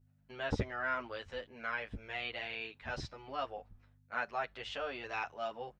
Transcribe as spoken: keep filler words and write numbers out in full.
messing around with it, and I've made a custom level. I'd like to show you that level